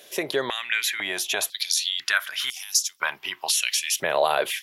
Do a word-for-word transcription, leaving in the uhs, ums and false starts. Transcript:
I think your mom knows who he is just because he definitely he has to have been people's sexiest man alive.